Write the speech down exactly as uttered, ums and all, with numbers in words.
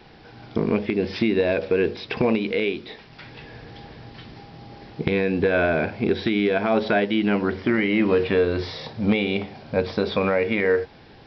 I don't know if you can see that, but it's twenty-eight. And uh, you'll see uh, house I D number three, which is me. That's this one right here.